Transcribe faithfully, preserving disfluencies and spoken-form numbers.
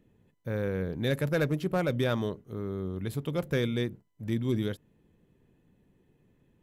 Eh, nella cartella principale abbiamo eh, le sottocartelle dei due diversi